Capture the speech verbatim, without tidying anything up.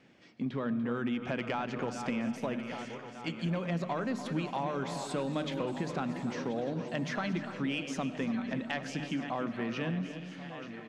into our nerdy pedagogical stance. Like, it, you know, as artists, we are so much focused on control and trying to create something and execute our vision.